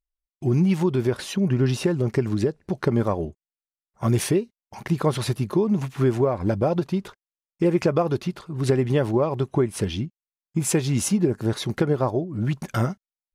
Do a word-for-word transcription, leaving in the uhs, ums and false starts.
au niveau de version du logiciel dans lequel vous êtes pour Camera Raw. En effet, en cliquant sur cette icône, vous pouvez voir la barre de titre, et avec la barre de titre, vous allez bien voir de quoi il s'agit. Il s'agit ici de la version Camera Raw huit point un,